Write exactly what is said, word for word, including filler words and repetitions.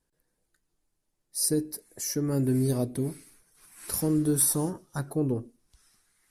sept chemin de Mirateau, trente, deux cents à Condom